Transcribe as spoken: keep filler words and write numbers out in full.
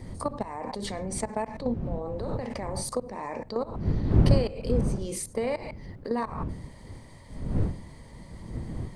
scoperto, cioè mi si è aperto un mondo perché ho scoperto che esiste la